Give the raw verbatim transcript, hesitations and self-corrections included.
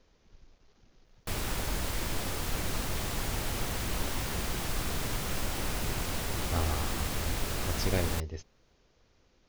ああ、間違いないです。